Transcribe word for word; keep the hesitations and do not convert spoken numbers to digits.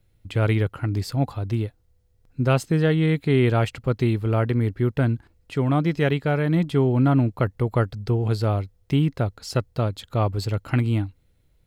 ਜਾਰੀ ਰੱਖਣ ਦੀ ਸਹੁੰ ਖਾਧੀ ਹੈ। ਦੱਸਦੇ ਜਾਈਏ ਕਿ ਰਾਸ਼ਟਰਪਤੀ ਵਲਾਡੀਮੀਰ ਪੁਟਿਨ ਚੋਣਾਂ ਦੀ ਤਿਆਰੀ ਕਰ ਰਹੇ ਨੇ ਜੋ ਉਹਨਾਂ ਨੂੰ ਘੱਟੋ ਘੱਟ ਦੋ ਹਜ਼ਾਰ ਤੀਹ ਤੱਕ ਸੱਤਾ 'ਚ ਕਾਬਜ਼ ਰੱਖਣਗੀਆਂ।